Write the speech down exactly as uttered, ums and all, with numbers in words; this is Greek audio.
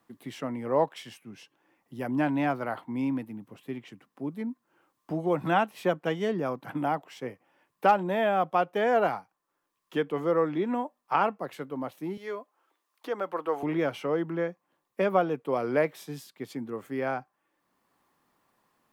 τις ονειρόξεις τους για μια νέα δραχμή με την υποστήριξη του Πούτιν, που γονάτισε από τα γέλια όταν άκουσε «Τα νέα πατέρα» και το Βερολίνο άρπαξε το μαστίγιο και με πρωτοβουλία Σόιμπλε έβαλε το Αλέξης και συντροφία